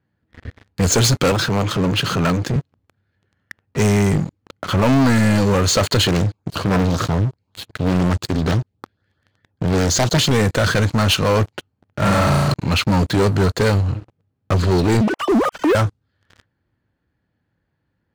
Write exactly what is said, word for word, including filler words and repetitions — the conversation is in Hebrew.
אני רוצה לספר לכם על חלום שחלמתי. החלום הוא על סבתא שלי, זיכרונה לברכה, שקוראים לה מטילדה. וסבתא שלי הייתה חלק מההשראות המשמעותיות ביותר עבורי.